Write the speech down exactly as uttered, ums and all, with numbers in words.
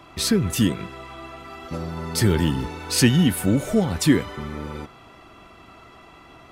圣境，这里是一幅画卷，